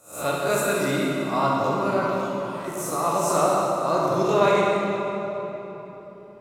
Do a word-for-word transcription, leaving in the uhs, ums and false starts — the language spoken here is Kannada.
ಸರ್ಕಸ್ನಲ್ಲಿ ಆ ದೌಡರ ಸಾಹಸ ಅದ್ಭುತವಾಗಿತ್ತು.